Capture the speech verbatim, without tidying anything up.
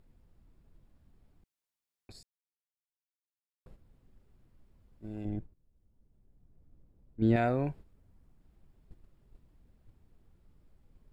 Eh, miado.